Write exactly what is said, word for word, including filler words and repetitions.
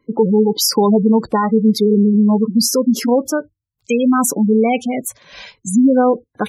Ik kon ook op school hebben ook daar eventuele mening over. Dus zo die grote thema's, ongelijkheid, zie je wel, dat